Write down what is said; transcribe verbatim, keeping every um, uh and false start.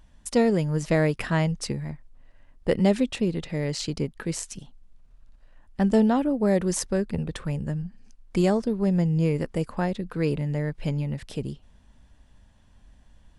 Sterling was very kind to her, but never treated her as she did Christie. And though not a word was spoken between them, the elder women knew that they quite agreed in their opinion of Kitty.